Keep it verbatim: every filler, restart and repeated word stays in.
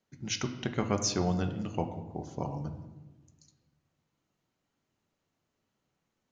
in Stuckdekorationen in Rokokoformen.